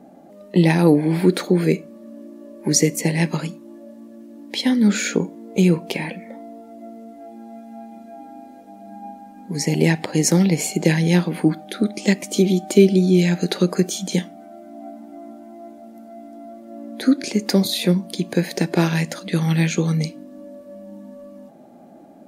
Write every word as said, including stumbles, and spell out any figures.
Là où vous vous trouvez, vous êtes à l'abri, bien au chaud et au calme. Vous allez à présent laisser derrière vous toute l'activité liée à votre quotidien, toutes les tensions qui peuvent apparaître durant la journée.